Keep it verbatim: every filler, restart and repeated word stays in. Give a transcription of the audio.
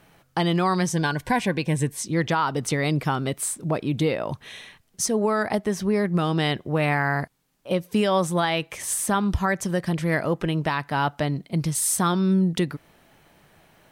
an enormous amount of pressure because it's your job, it's your income, it's what you do. So we're at this weird moment where it feels like some parts of the country are opening back up and, and to some degree